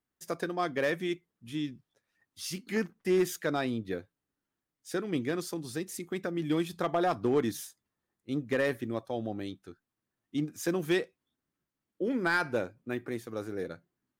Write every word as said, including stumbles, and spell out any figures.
está tendo uma greve de gigantesca na Índia. Se eu não me engano, são duzentos e cinquenta milhões de trabalhadores em greve no atual momento. E você não vê um nada na imprensa brasileira.